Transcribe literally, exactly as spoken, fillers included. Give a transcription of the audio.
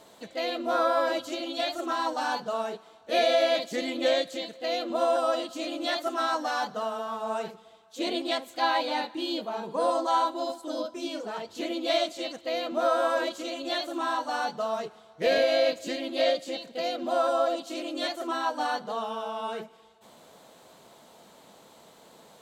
Ты мой черенец молодой, эх, черенечек, ты мой черенец молодой. Черенецкая пиво в голову вступила, черенечек, ты мой черенец молодой. Эх, черенечек, ты мой черенец молодой.